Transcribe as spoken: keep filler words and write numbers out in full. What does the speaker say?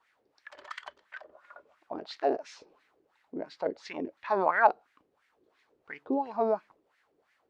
Watch this. We're going to start seeing it power up. Pretty cool, huh?